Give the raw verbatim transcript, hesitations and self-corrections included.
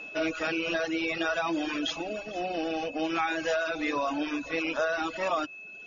أولئك الذين لهم سوء العذاب وهم في الآخرة